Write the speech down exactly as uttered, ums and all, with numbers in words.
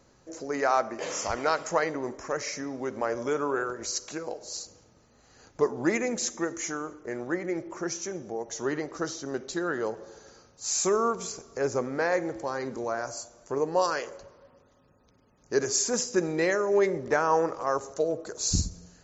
painfully obvious. I'm not trying to impress you with my literary skills. But reading Scripture and reading Christian books, reading Christian material, serves as a magnifying glass for the mind. It assists in narrowing down our focus.